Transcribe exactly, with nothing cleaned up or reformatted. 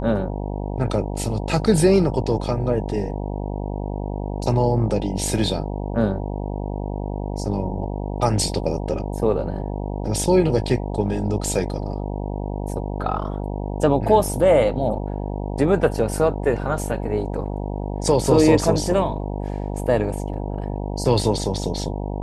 うん。なんか、その宅全員のことを考えて頼んだりするじゃん。うん。その、漢字とかだったら。だそうだね。からそういうのが結構めんどくさいかな。そっか。じゃあもうコーうん。スでもう自分たちは座って話すだけでいいと。そうそうそうそういう感じそう。のスタイルが好きなんだね。そうそうそうそうそう。